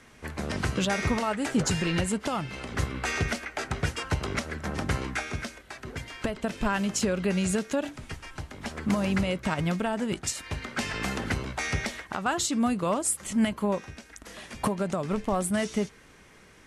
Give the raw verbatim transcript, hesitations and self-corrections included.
Žarko Vladetić brine za ton. Petar Panić je organizator. Moje ime je Tanja Obradović. A vaš i moj gost, neko koga dobro poznajete,